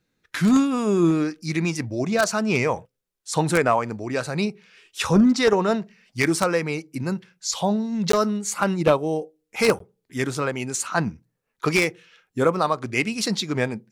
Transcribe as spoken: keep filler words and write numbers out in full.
그 이름이 이제 모리아산이에요. 성서에 나와 있는 모리아산이 현재로는 예루살렘에 있는 성전산이라고 해요. 예루살렘에 있는 산. 그게 여러분 아마 그 내비게이션 찍으면